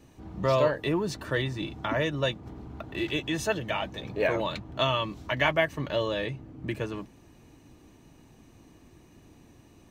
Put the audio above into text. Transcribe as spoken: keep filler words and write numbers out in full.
Bro, start? It was crazy. I had, like, it, it's such a God thing, yeah. for one. Um, I got back from L A because of